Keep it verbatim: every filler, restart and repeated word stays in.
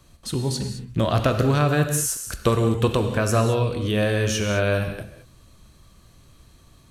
Súhlasím. No a tá druhá vec, ktorú toto ukázalo, je, že